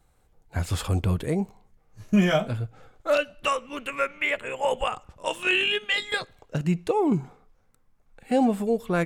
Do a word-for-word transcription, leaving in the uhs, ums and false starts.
Nou, het was gewoon doodeng. Ja. Echt, dan moeten we meer Europa. Of willen jullie minder? Echt die toon. Helemaal verongelijkt.